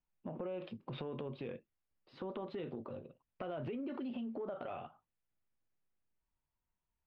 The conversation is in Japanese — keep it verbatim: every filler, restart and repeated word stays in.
まあ、これ結構相当強い。相当強い効果だけど。ただ、全力に変更だから、